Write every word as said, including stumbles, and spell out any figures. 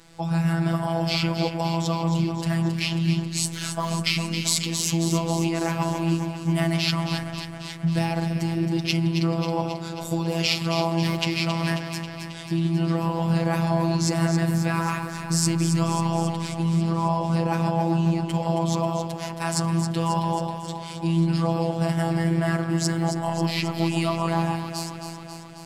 با همه عاشق و آزادی و تنگیست، آن چیست که سودای رهایی ننشاند، بر دل به چنین راه خودش را نکشاند. این راه رهایی ز همه وهم ز بیداد، این راه رهایی تو آزاد از آن داد. این راه همه مرد و زن و عاشق و یار است.